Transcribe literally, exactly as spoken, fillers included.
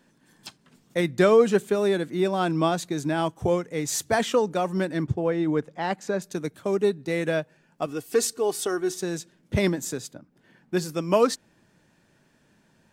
A Doge affiliate of Elon Musk is now, quote, a special government employee with access to the coded data of the Fiscal Services payment system. This is the most